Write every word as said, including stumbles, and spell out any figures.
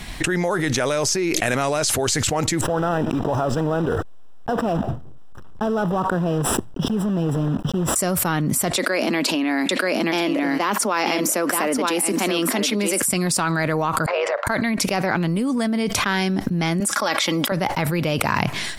Tree Mortgage, L L C, N M L S four six one two four nine, Equal Housing Lender. Okay. I love Walker Hayes. He's amazing. He's so fun. Such a great entertainer. Such a great entertainer. And that's why and I'm so excited that JCPenney so and country music singer-songwriter Walker Hayes are partnering together on a new limited time men's collection for the everyday guy.